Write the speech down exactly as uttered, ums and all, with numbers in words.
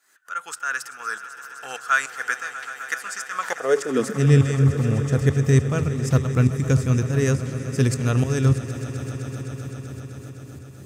para ajustar este modelo. O HiGPT, que es un sistema que aprovecha los L L M como ChatGPT para realizar la planificación de tareas, seleccionar modelos,